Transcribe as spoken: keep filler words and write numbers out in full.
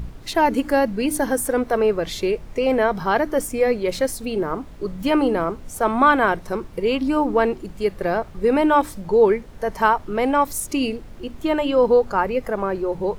षाधिक द्विसहस्रं तमे वर्षे तेन भारतस्य यशस्विनाम् उद्यमिनां सम्मानार्थं रेडियो वन् इत्यत्र विमेन् आफ् गोल्ड् तथा मेन् आफ् स्टील् इत्यनयोः कार्यक्रमयोः